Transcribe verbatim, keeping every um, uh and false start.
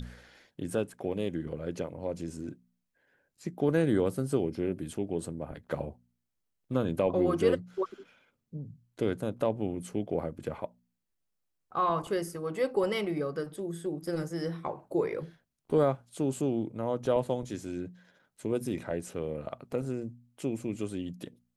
以在国内旅游来讲的话，其实其实国内旅游甚至我觉得比出国成本还高。那你倒不哦，如就我觉得我嗯。对，但倒不如出国还比较好。哦，确实，我觉得国内旅游的住宿真的是好贵哦。对啊，住宿然后交通其实除非自己开车啦，但是住宿就是一点。